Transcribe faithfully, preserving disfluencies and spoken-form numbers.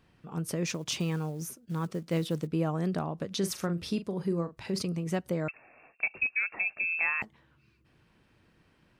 on social channels, not that those are the be all end all, but just from people who are posting things up there.